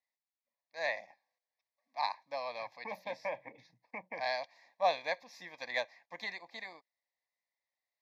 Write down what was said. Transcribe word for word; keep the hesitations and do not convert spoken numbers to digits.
É. Ah, não, não, foi difícil. É, mano, não é possível, tá ligado? Porque ele, o que ele...